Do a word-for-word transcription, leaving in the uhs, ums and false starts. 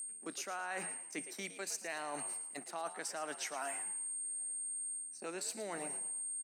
would try to keep us down and talk us out of trying. So this morning,